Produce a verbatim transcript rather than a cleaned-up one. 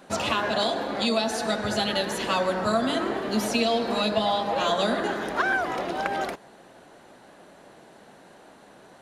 Capital, U S Representatives Howard Berman, Lucille Roybal Allard,